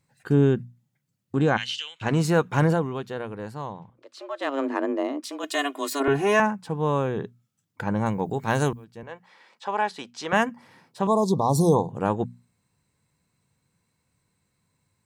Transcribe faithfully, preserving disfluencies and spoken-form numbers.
그 우리가 아시죠? 반의사 반의사 불벌죄라 그래서 그러니까 친고죄하고 좀 다른데 친고죄는 고소를 해야 처벌 가능한 거고 반의사 불벌죄는 처벌할 수 있지만 처벌하지 마세요라고